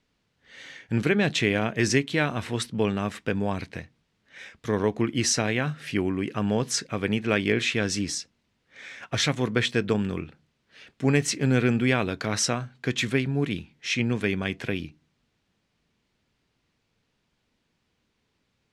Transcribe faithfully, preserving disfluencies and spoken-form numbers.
În vremea aceea, Ezechia a fost bolnav pe moarte. Prorocul Isaia, fiul lui Amoț, a venit la el și a zis: Așa vorbește Domnul: puneți în rânduială casa, căci vei muri și nu vei mai trăi.